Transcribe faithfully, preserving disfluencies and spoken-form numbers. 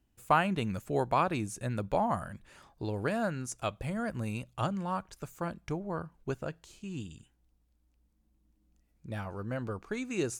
Finding the four bodies in the barn, Lorenz apparently unlocked the front door with a key. Now remember, previously